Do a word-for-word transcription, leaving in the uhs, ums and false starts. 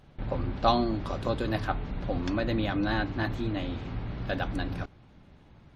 ผมต้องขอโทษด้วยนะครับผมไม่ได้มีอำนาจหน้าที่ในระดับนั้นครับ